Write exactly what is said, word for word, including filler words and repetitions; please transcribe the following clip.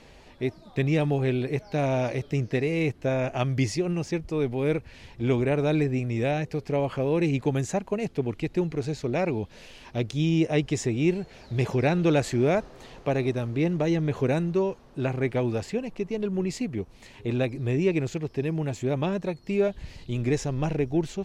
eh, teníamos el, esta, este interés, esta ambición, ¿no es cierto?, de poder lograr darles dignidad a estos trabajadores y comenzar con esto, porque este es un proceso largo. Aquí hay que seguir mejorando la ciudad para que también vayan mejorando las recaudaciones que tiene el municipio. En la medida que nosotros tenemos una ciudad más atractiva, ingresan más recursos